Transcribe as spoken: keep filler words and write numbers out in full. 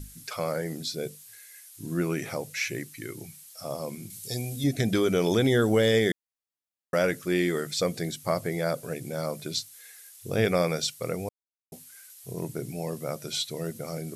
times that really help shape you. Um, and you can do it in a linear way or radically, or if something's popping out right now, just lay it on us. But I want to know a little bit more about the story behind the